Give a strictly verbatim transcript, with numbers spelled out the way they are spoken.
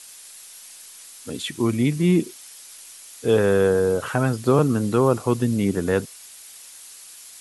ماشي، قولي لي آه خمس دول من دول حوض النيل اللي هي